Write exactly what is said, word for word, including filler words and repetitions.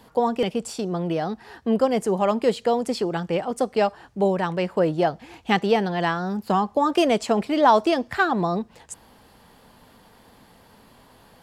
赶紧来去试门铃。毋过呢，住户拢就是讲，这是有人伫恶作剧，无人要回应。兄弟啊，两个人怎赶紧的冲去楼顶敲门。